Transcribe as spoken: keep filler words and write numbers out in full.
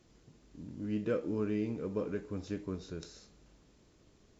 without worrying about the consequences